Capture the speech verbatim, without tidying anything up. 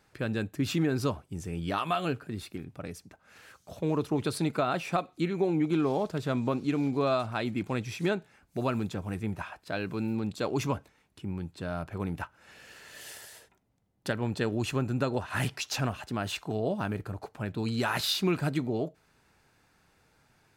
커피 한 잔 드시면서 인생의 야망을 가지시길 바라겠습니다. 콩으로 들어오셨으니까 샵 일공육일로 다시 한번 이름과 아이디 보내주시면 모바일 문자 보내드립니다. 짧은 문자 오십 원, 긴 문자 백 원입니다. 짧은 문자에 오십 원 든다고 아이 귀찮아 하지 마시고 아메리카노 쿠폰에도 야심을 가지고